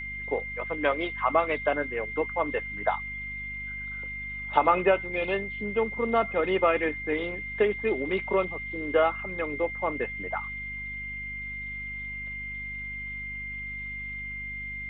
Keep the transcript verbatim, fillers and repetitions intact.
그리고 여섯 명이 사망했다는 내용도 포함됐습니다. 사망자 중에는 신종 코로나 변이 바이러스인 스텔스 오미크론 확진자 한 명도 포함됐습니다.